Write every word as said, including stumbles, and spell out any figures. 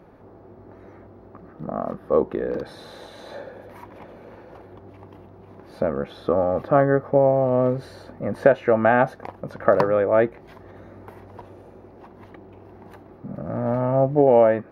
Come on, focus. Sever Soul, Tiger Claws, Ancestral Mask. That's a card I really like. Oh boy.